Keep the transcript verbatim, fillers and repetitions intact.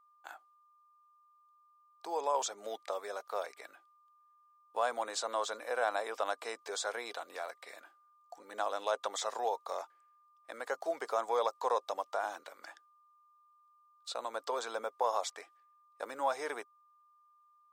Tuo lause muuttaa vielä kaiken. Vaimoni sanoo sen eräänä iltana keittiössä riidan jälkeen, kun minä olen laittamassa ruokaa, emmekä kumpikaan voi olla korottamatta ääntämme. Sanomme toisillemme pahasti, ja minua hirvittää.